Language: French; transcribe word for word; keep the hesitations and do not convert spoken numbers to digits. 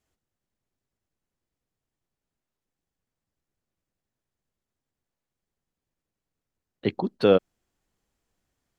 Écoute,